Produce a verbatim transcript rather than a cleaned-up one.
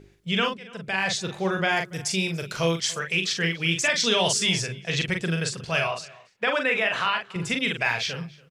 You don't get to bash the quarterback, the team, the coach for eight straight weeks, actually all season, as you picked them to miss the playoffs. Then when they get hot, continue to bash them.